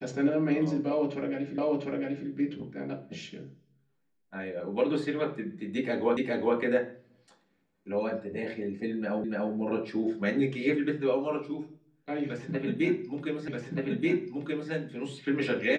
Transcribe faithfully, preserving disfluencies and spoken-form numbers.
استنى لما ينزل اه بقى واتفرج عليه في بقى واتفرج عليه في البيت وبتاع، لا مش. ايوه، وبرضه السينما بت- بتديك اجواء، بتديك اجواء كده، اللي هو انت داخل الفيلم اول اول مره تشوف، مع ان كيكي في البيت تبقى اول مره تشوف. ايوه. بس انت في البيت ممكن مثلا بس انت في البيت ممكن مثلا في نص الفيلم شغال